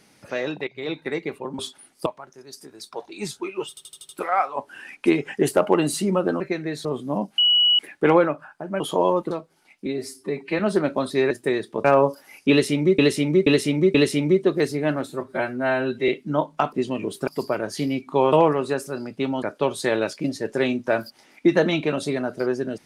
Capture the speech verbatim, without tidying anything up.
Rafael, de que él cree que formamos parte de este despotismo ilustrado que está por encima de esos, ¿no? Pero bueno, al menos otro, este, que no se me considere este despotado, y les invito, les invito, les invito, les invito a que sigan nuestro canal de No Aptismo Ilustrado para Cínicos. Todos los días transmitimos catorce a las quince treinta, y también que nos sigan a través de nuestra